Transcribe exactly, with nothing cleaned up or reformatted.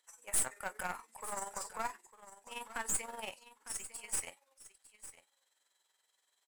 yasabwaga kurongorwa n'inka zimwe zikize